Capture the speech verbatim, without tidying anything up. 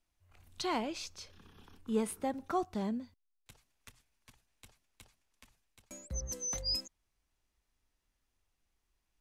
Cześć, jestem kotem.